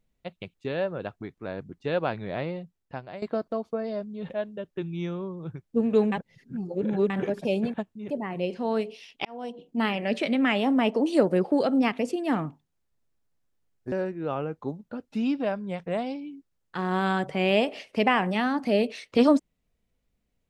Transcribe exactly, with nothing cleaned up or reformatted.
hát nhạc chế mà đặc biệt là chế bài người ấy á. Thằng ấy có tốt với em như anh đã từng yêu. Đúng đúng, mỗi mỗi bạn có chế những cái bài đấy thôi. Eo ơi, này nói chuyện với mày á, mày cũng hiểu về khu âm nhạc đấy chứ nhở? Ờ, gọi là cũng có tí về âm nhạc đấy. À thế, thế bảo nhá, thế thế hôm